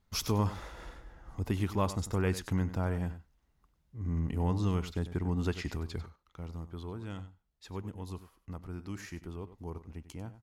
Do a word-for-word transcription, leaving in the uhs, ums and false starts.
что вы такие классно оставляете комментарии и отзывы, что я теперь буду зачитывать их в каждом эпизоде. Сегодня отзыв на предыдущий эпизод «Город на реке».